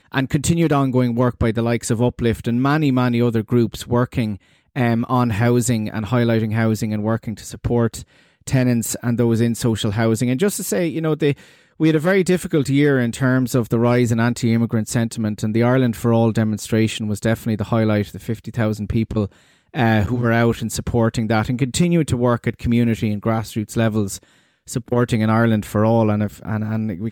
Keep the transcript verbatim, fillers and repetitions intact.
and continued ongoing work by the likes of Uplift and many, many other groups working um, on housing and highlighting housing and working to support tenants and those in social housing. And just to say, you know, the we had a very difficult year in terms of the rise in anti-immigrant sentiment, and the Ireland for All demonstration was definitely the highlight. The fifty thousand people uh, who were out and supporting that, and continued to work at community and grassroots levels supporting an Ireland for All. And if, and, and we